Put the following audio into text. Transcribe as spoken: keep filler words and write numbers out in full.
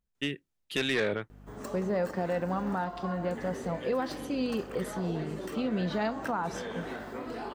que, que ele era. Pois é, o cara era uma máquina de atuação. Eu acho que esse, esse filme já é um clássico.